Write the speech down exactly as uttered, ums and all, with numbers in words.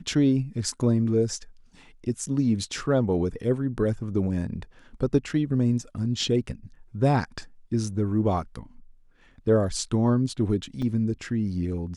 "Tree," exclaimed Liszt. "Its leaves tremble with every breath of the wind, but the tree remains unshaken. That is the rubato. There are storms to which even the tree yields.